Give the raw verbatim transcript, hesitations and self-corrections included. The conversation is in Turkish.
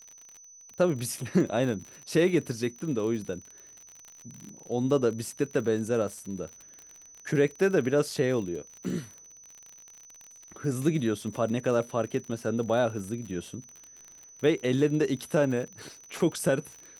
Tabii bisiklet aynen. Şeye getirecektim de o yüzden. Onda da bisiklet de benzer aslında. Kürekte de biraz şey oluyor. Hızlı gidiyorsun. Far ne kadar fark etmesen de bayağı hızlı gidiyorsun. Ve ellerinde iki tane çok sert